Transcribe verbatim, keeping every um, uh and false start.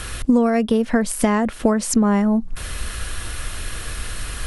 Laura gave her sad, forced smile.